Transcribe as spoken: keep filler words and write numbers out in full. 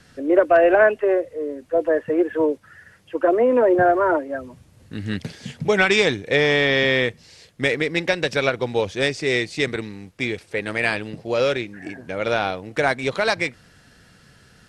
mira para adelante, eh, trata de seguir su, su camino y nada más, digamos. Uh-huh. Bueno, Ariel, eh, me, me, me encanta charlar con vos. Es eh, siempre un pibe fenomenal, un jugador y, y la verdad, un crack. Y ojalá que